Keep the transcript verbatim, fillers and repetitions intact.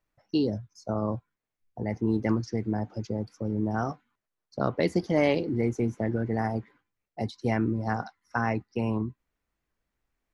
here. So let me demonstrate my project for you now. So basically, this is a roguelike H T M L five game